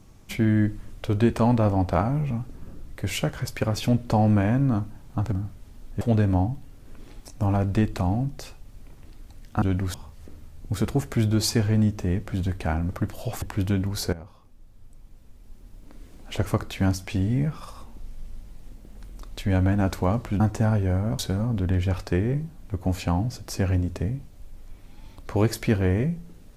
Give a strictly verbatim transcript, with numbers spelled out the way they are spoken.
Tu te détends davantage, que chaque respiration t'emmène profondément dans la détente de douceur, où se trouve plus de sérénité, plus de calme, plus profond, plus de douceur. À chaque fois que tu inspires, tu amènes à toi plus d'intérieur, de légèreté, de confiance et de sérénité. Pour expirer,